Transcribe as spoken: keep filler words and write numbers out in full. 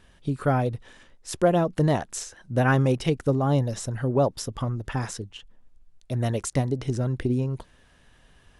he cried. "Spread out the nets, that I may take the lioness and her whelps upon the passage," and then extended his unpitying